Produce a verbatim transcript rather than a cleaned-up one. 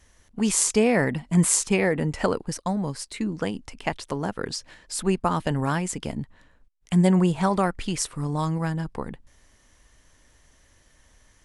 We stared and stared until it was almost too late to catch the levers, sweep off and rise again, and then we held our peace for a long run upward.